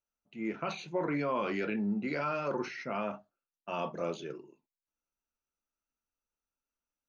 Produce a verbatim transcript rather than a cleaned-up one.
Wedi hallforio i'r India, Rwsia a Brasil.